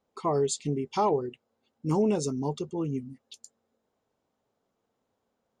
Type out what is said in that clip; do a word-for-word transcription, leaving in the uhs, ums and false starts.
cars can be powered, known as a multiple unit.